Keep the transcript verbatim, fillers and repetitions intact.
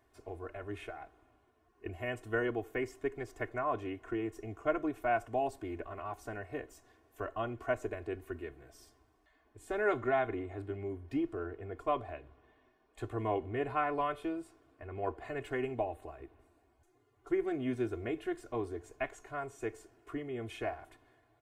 over every shot. Enhanced variable face thickness technology creates incredibly fast ball speed on off-center hits for unprecedented forgiveness. The center of gravity has been moved deeper in the club head to promote mid-high launches and a more penetrating ball flight. Cleveland uses a Matrix Ozix X Con six premium shaft